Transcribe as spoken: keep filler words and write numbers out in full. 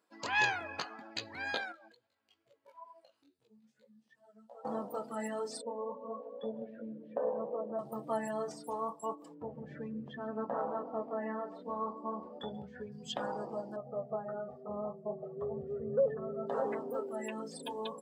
Papaya swaha, Om Shri Sharabala Papaya swaha, Om Shri Sharabala Papaya swaha, Om Shri Sharabala Papaya swaha, Om Shri Sharabala Papaya swaha.